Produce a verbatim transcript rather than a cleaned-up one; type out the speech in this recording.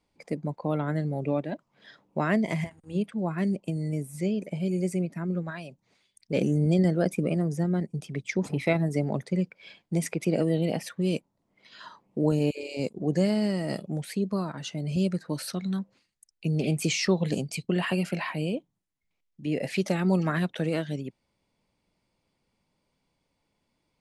أكتب مقال عن الموضوع ده، وعن أهميته، وعن إن إزاي الأهالي لازم يتعاملوا معاه، لإننا دلوقتي بقينا في زمن أنتِ بتشوفي فعلًا زي ما قُلت لِك ناس كتير أوي غير أسوياء، و وده مصيبة عشان هي بتوصّلنا إن أنتِ الشغل، أنتِ كل حاجة في الحياة بيبقى في تعامل معاها بطريقة غريبة.